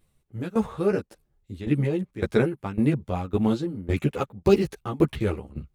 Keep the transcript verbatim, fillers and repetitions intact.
مےٚ گوٚو حٲرتھ ییٚلہ میٲنۍ پیٔترن پننہ باغہٕ منٛزٕ مےٚ کیُت اکھ بٔرتھ امبہٕ ٹھیلہٕ اوٚن۔